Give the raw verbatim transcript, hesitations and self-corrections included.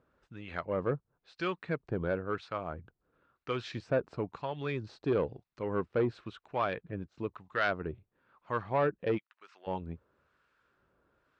He, however, still kept him at her side, though she sat so calmly and still, though her face was quiet in its look of gravity, her heart ached with longing.